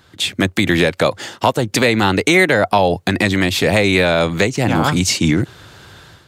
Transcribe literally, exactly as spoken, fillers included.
met Peter Zetko. Had hij twee maanden eerder al een sms'je. Hey, uh, weet jij ja. nog iets hier?